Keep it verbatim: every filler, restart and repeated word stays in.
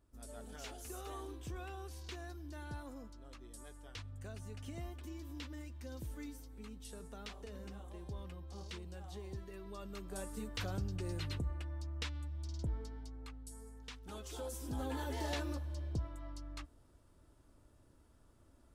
Don't trust them now, cause you can't even make a free speech about them. They wanna put you in a jail, they wanna got you condemned. No trust none of them.